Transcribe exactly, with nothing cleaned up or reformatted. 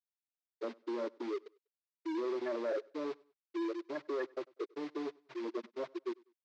Once the R P is, you really have a lot of skill, you have to like the paper, you have to